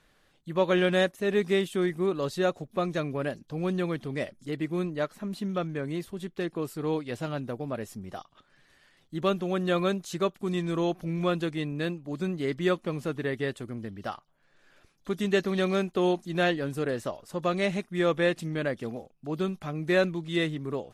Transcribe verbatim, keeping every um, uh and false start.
이와 관련해 세르게이 쇼이구 러시아 국방장관은 동원령을 통해 예비군 약 삼십만 명이 소집될 것으로 예상한다고 말했습니다. 이번 동원령은 직업군인으로 복무한 적이 있는 모든 예비역 병사들에게 적용됩니다. 푸틴 대통령은 또 이날 연설에서 서방의 핵 위협에 직면할 경우 모든 방대한 무기의 힘으로